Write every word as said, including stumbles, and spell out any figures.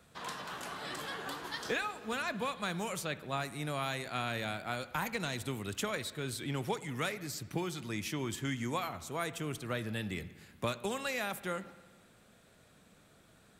You know, when I bought my motorcycle, I, you know, I, I, I, I agonized over the choice because, you know, what you ride is supposedly shows who you are. So I chose to ride an Indian, but only after